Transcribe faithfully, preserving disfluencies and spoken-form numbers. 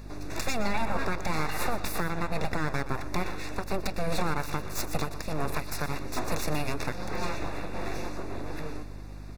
Kvinnor jobbar där fortfarande med illegala aborter. Vad tänker du göra för att se till att kvinnor faktiskt har rätt till sin egen kropp?